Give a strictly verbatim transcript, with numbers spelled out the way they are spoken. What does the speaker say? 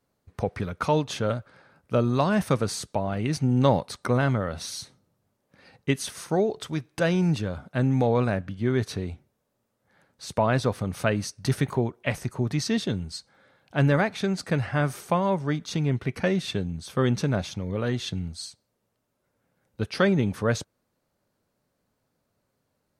popular culture, the life of a spy is not glamorous. It's fraught with danger and moral ambiguity. Spies often face difficult ethical decisions, and their actions can have far-reaching implications for international relations. The training for espionage